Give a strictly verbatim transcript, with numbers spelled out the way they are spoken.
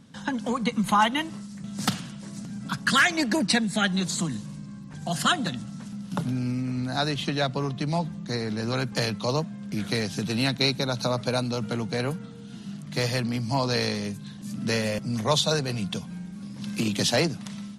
En ooit empfangen? A kleine Gute empfangen sul. O fangen. Mm, ha dicho ya por último que le duele el codo y que se tenía que ir, que la estaba esperando el peluquero, que es el mismo de, de Rosa de Benito, y que se ha ido.